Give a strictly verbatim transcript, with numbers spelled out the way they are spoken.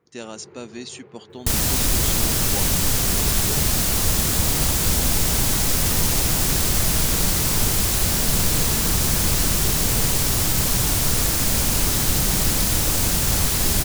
Terrasse pavée supportant des constructions en bois.